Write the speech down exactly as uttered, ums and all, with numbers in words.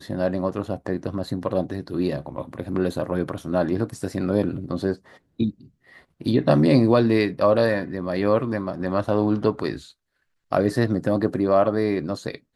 funcionar en otros aspectos más importantes de tu vida, como por ejemplo el desarrollo personal, y es lo que está haciendo él. Entonces, y, y yo también, igual de ahora de, de mayor, de, ma- de más adulto, pues a veces me tengo que privar de, no sé.